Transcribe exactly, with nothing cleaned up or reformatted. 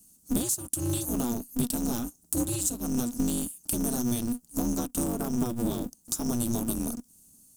बे सावथुननि उनाव बिथाङा पुरी जगन्नाथनि केमेरामेन गंगाथरामबाबुआव खामानि मावदोंमोन।